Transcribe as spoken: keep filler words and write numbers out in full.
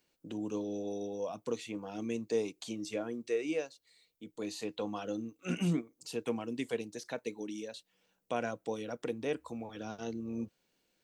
duró aproximadamente de quince a veinte días y pues se tomaron, se tomaron diferentes categorías para poder aprender, como eran